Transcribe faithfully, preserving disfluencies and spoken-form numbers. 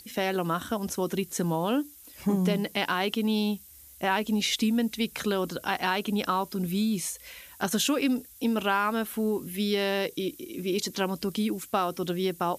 Fehler machen, und zwar dreizehn Mal, hm. und dann eine eigene, eine eigene Stimme entwickeln oder eine eigene Art und Weise. Also schon im, im Rahmen von, wie, wie ist die Dramaturgie aufgebaut oder wie baut